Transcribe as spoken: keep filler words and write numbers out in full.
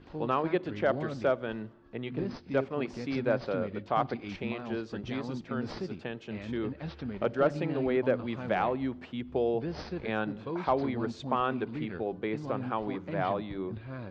Well, now we get to chapter seven, and you can definitely see that the, the topic changes, and Jesus turns his attention to addressing the way that we value people and how we respond to people based on how we value